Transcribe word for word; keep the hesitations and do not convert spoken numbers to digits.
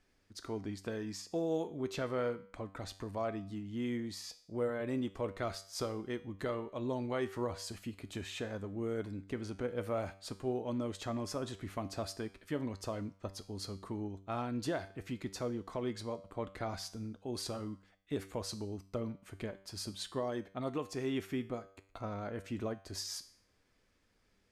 it's called these days, or whichever podcast provider you use. We're an indie podcast, so it would go a long way for us if you could just share the word and give us a bit of a support on those channels. That would just be fantastic. If you haven't got time, that's also cool. And yeah, if you could tell your colleagues about the podcast, and also, if possible, don't forget to subscribe. And I'd love to hear your feedback uh, if you'd like to